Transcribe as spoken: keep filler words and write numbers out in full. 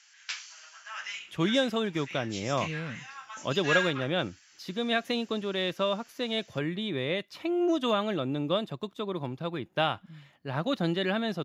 조희연 서울교육감이에요. 예. 어제 뭐라고 했냐면 지금의 학생인권조례에서 학생의 권리 외에 책무 조항을 넣는 건 적극적으로 검토하고 있다라고 전제를 하면서